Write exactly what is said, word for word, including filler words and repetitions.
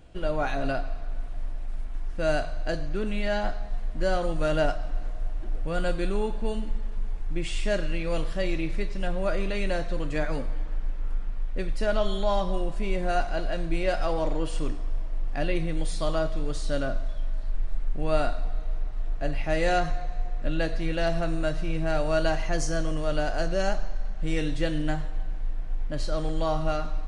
جل وعلا. فالدنيا دار بلاء ونبلوكم بالشر والخير فتنة وإلينا ترجعون. ابتلى الله فيها الأنبياء والرسل عليهم الصلاة والسلام، والحياة التي لا هم فيها ولا حزن ولا أذى هي الجنة. نسأل الله